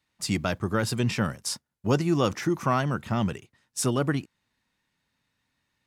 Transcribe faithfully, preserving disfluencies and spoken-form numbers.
To you by Progressive Insurance. Whether you love true crime or comedy, celebrity